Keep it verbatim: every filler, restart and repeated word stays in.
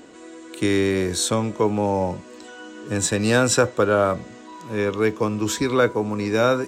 que son como enseñanzas para eh, reconducir la comunidad